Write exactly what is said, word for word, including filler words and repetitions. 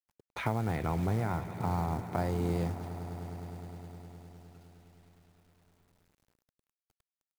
ถ้าวันไหนเราไม่อยากอ่าไป